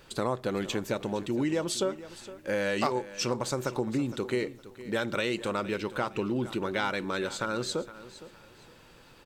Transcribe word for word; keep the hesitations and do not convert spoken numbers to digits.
Stanotte hanno licenziato Monty Williams, eh, io ah. sono abbastanza convinto che DeAndre Ayton abbia giocato l'ultima gara in maglia Suns.